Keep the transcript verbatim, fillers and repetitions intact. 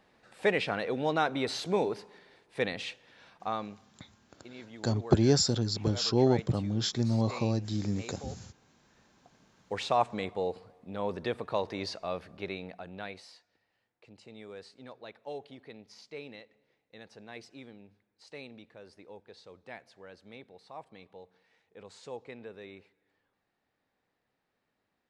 finish on it. It will not be a smooth finish. Um, Компрессор из большого промышленного холодильника. Or soft maple know the difficulties of getting a nice, continuous, you know, like oak, you can stain it, and it's a nice even stain because the oak is so dense. Whereas maple, soft maple, it'll soak into the